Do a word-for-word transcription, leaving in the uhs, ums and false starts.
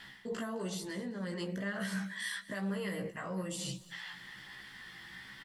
Para hoje, né? Não é nem para para amanhã, é para hoje.